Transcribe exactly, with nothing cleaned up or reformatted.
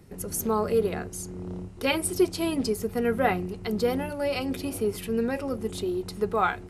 of small areas. Density changes within a ring and generally increases from the middle of the tree to the bark.